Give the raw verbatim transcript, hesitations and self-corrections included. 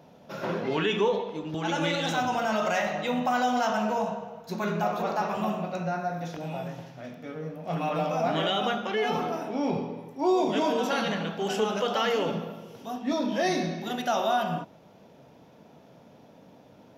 Bulig oh, yung bulig. Alam mo yung kasama manalo pre, yung pangalawang laban ko. Super top, super tapang nun. Matanda na rin kasi lang pare. Pero yun, malaban pa rin ako. Oo, oo, yun. Napusod pa tayo. Yun, hey! Huwag na bitawan.